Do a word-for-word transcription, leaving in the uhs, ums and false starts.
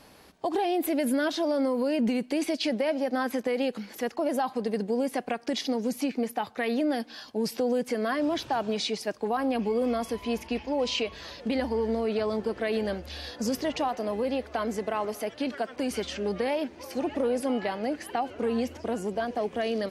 Українці відзначили новий дві тисячі дев'ятнадцятий рік. Святкові заходи відбулися практично в усіх містах країни. У столиці наймасштабніші святкування були на Софійській площі, біля головної ялинки країни. Зустрічати новий рік там зібралося кілька тисяч людей. Сюрпризом для них став приїзд президента України.